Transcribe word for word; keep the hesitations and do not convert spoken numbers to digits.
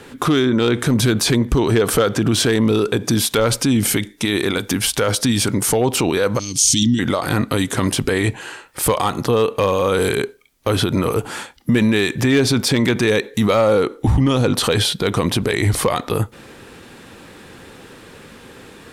kunne noget komme til at tænke på her før, det du sagde med, at det største I fik, eller det største I sådan foretog, ja, var Femølejren, og I kom tilbage forandret og, øh, og sådan noget. Men øh, det jeg så tænker, det er, at I var et hundrede og halvtreds, der kom tilbage forandret.